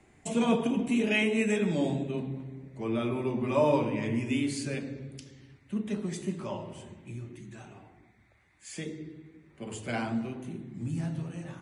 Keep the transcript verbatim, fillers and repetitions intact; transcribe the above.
mostrò tutti i regni del mondo con la loro gloria e gli disse: tutte queste cose io ti darò se prostrandoti mi adorerai.